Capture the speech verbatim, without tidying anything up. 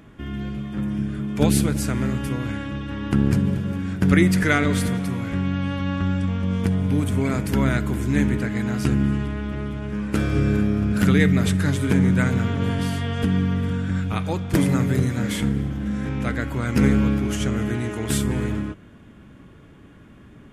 Posväť sa meno Tvoje. Príď kráľovstvo Tvoje. Buď vôľa Tvoja ako v nebi, tak aj na zemi. Chlieb náš každodenný daj nám dnes. A odpúsť nám viny naše, tak ako aj my odpúšťame vinníkom svojim.